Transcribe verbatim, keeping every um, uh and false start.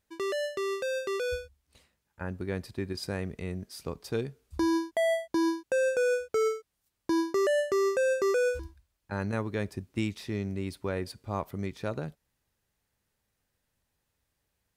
And we're going to do the same in slot two. And now we're going to detune these waves apart from each other.